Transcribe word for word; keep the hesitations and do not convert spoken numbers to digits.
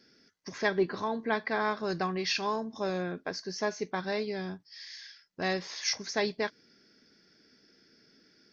pour faire des grands placards euh, dans les chambres, euh, parce que ça, c'est pareil. Euh, ouais, je trouve ça hyper